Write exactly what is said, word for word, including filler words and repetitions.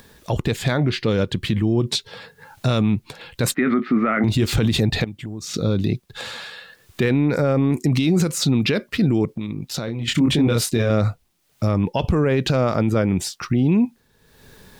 auch der ferngesteuerte Pilot, ähm, dass der sozusagen hier völlig enthemmt loslegt. Denn ähm, im Gegensatz zu einem Jetpiloten zeigen die Studien, dass der ähm, Operator an seinem Screen